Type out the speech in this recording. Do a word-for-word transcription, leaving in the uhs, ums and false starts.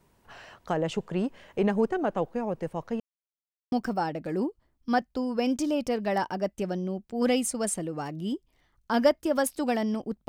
قال شكري إنه تم توقيع اتفاقية ಮುಖವಾಡಗಳು ಮತ್ತು ವೆಂಟಿಲೇಟರ್ಗಳ ಅಗತ್ಯವನ್ನು ಪೂರೈಸುವ ಸಲುವಾಗಿ ಅಗತ್ಯ ವಸ್ತುಗಳನ್ನು ಉತ್ಪಾದಿಸುವ